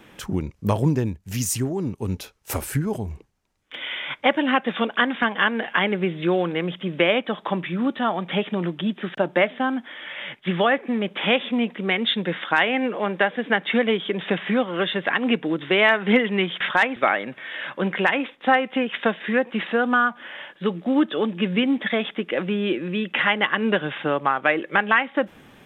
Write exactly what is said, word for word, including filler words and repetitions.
tun. Warum denn Vision und Verführung? Apple hatte von Anfang an eine Vision, nämlich die Welt durch Computer und Technologie zu verbessern. Sie wollten mit Technik die Menschen befreien und das ist natürlich ein verführerisches Angebot. Wer will nicht frei sein? Und gleichzeitig verführt die Firma so gut und gewinnträchtig wie, wie keine andere Firma, weil man leistet